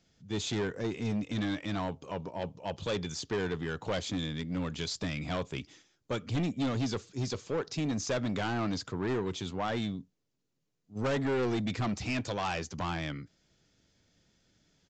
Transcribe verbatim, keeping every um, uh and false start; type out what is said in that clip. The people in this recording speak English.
this year, in in a, and I'll, I'll I'll play to the spirit of your question and ignore just staying healthy. But can he, you know, he's a he's a fourteen and seven guy on his career, which is why you regularly become tantalized by him.